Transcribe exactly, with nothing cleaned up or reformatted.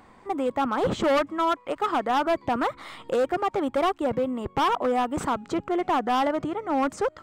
දේ තමයි short note එක හදාගත්තම ඒක මත විතරක් යැපෙන්න එපා. ඔයාගේ සබ්ජෙක්ට් වලට අදාළව තියෙන නෝට්ස් උත්